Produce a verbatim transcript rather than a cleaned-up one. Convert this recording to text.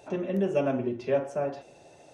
Nach dem Ende seiner Militärzeit